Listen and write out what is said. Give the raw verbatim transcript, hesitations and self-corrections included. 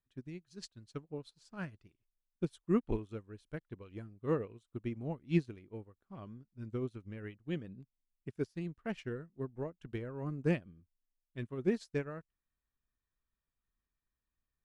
to the existence of all society. The scruples of respectable young girls could be more easily overcome than those of married women if the same pressure were brought to bear on them, and for this there are